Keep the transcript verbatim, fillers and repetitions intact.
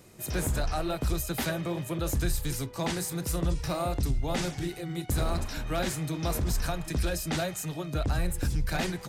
Bist der allergrößte Fanboy und wunderst dich, wieso komm ich mit so nem Part? Du wannabe Imitat, Ryzen, du machst mich krank, die gleichen Lines in Runde eins und keine